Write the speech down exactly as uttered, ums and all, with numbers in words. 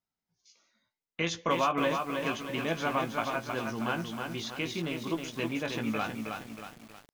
És probable que els primers avantpassats dels humans visquessin en grups de mida semblant.